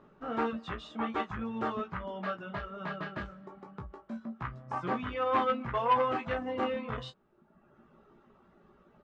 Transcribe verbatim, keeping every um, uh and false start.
چشمه جود آمدم سویان بارگه